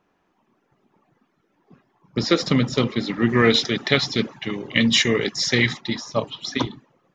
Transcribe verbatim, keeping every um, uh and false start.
The system itself is rigorously tested to ensure its safety sub sea.